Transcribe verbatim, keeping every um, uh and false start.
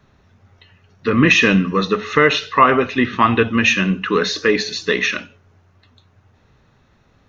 The mission was the first privately funded mission to a space station.